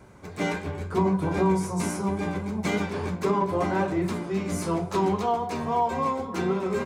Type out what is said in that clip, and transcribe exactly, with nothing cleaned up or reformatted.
Quand on danse ensemble, quand on a des frissons, qu'on en tremble.